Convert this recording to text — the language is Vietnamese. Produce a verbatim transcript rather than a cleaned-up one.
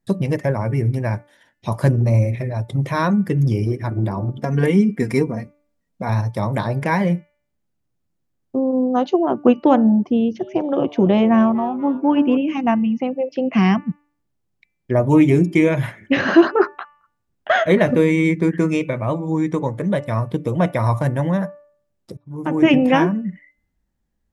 xuất những cái thể loại ví dụ như là hoạt hình nè, hay là trinh thám, kinh dị, hành động, tâm lý, kiểu kiểu vậy. Bà chọn đại một cái đi. Ừ, nói chung là cuối tuần thì chắc xem lựa chủ đề nào nó vui vui tí đi, hay là mình xem phim trinh thám. Là vui dữ chưa? Ý là tôi tôi tôi nghe bà bảo vui, tôi còn tính bà chọn, tôi tưởng bà chọn hoạt hình không á. Vui Hoạt vui trinh hình á? thám.